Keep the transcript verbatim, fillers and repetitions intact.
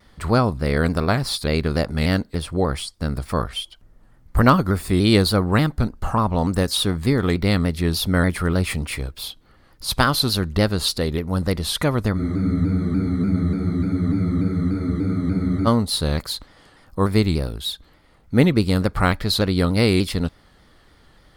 dwell there, and the last state of that man is worse than the first. Pornography is a rampant problem that severely damages marriage relationships. Spouses are devastated when they discover their own sex or videos. Many begin the practice at a young age, and